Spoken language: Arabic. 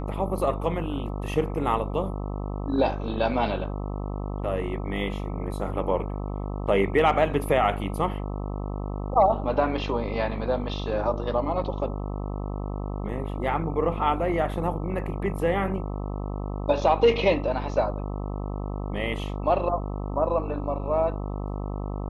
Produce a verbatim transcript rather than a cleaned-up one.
انت حافظ ارقام التيشيرت اللي على الظهر؟ لا للامانه لا. طيب ماشي، دي سهله برضه. طيب بيلعب قلب دفاع اكيد صح؟ اه ما دام مش وي- يعني ما دام مش اظهره معناته قلب. ماشي يا عم، بالراحه عليا عشان هاخد منك البيتزا يعني. بس اعطيك هنت، انا حساعدك. ماشي. مره مره من المرات